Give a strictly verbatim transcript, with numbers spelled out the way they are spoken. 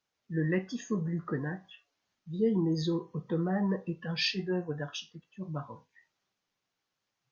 Le Latifoglu Konak, vieille maison ottomane, est un chef-d'œuvre d'architecture baroque.